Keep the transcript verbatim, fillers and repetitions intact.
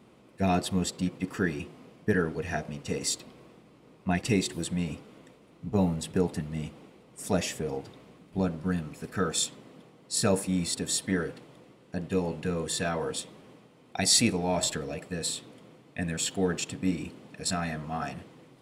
God's most deep decree, bitter would have me taste. My taste was me, bones built in me, flesh-filled, blood-brimmed the curse, self-yeast of spirit, a dull dough sours. I see the lost are like this, and they're scourged to be, as I am mine,